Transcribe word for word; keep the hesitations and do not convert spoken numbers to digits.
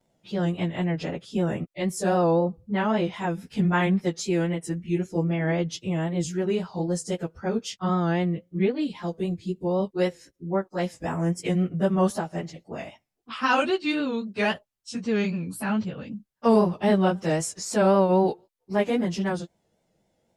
healing and energetic healing. And so now I have combined the two, and it's a beautiful marriage and is really a holistic approach on really helping people with work-life balance in the most authentic way. How did you get to doing sound healing? Oh, I love this. So like I mentioned, I was